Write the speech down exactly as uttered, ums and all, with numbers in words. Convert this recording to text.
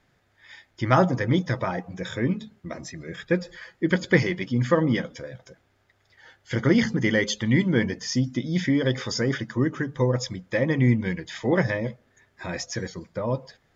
Die meldenden Mitarbeitenden können, wenn sie möchten, über die Behebung informiert werden. Vergleicht man die letzten neun Monate seit der Einführung von Safely Quick Reports mit diesen neun Monaten vorher, heisst das Resultat